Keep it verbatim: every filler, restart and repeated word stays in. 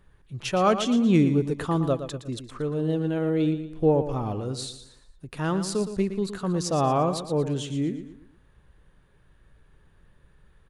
In charging you with the conduct of these preliminary pourparlers, the Council of People's Commissars orders you